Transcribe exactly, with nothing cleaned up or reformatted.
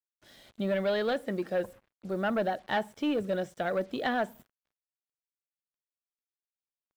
You're going to really listen because remember that S T is going to start with the S.